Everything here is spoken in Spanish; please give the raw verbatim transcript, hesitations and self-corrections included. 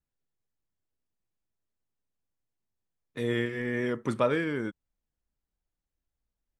Eh, pues va de,